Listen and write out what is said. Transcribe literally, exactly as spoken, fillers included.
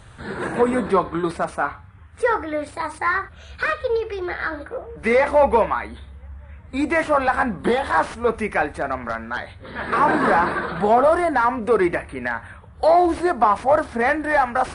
How you juggler, Sasa? Juggler, Sasa? How can you be my uncle? Dekho Gomai. Ide sholakan bekas loti culture amran nai. Amra borore naam dori dakina. Oh, ze buffer friend re amra